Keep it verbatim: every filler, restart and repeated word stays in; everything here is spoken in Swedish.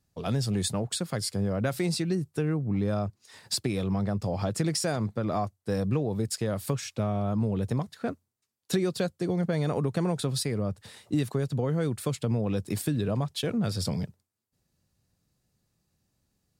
alla ni som lyssnar också faktiskt kan göra. Där finns ju lite roliga spel man kan ta här. Till exempel att Blåvitt ska göra första målet i matchen. tre komma trettio gånger pengarna. Och då kan man också få se då att I F K Göteborg har gjort första målet i fyra matcher den här säsongen.